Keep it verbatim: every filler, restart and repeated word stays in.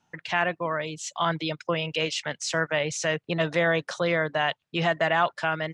categories on the employee engagement survey. So, you know, very clear that you had that outcome. And